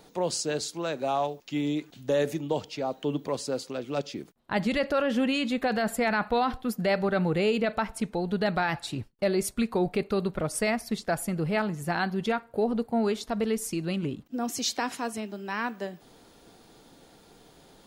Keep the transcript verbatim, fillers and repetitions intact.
processo legal que deve nortear todo o processo legislativo. A diretora jurídica da Ceará Portos, Débora Moreira, participou do debate. Ela explicou que todo o processo está sendo realizado de acordo com o estabelecido em lei. Não se está fazendo nada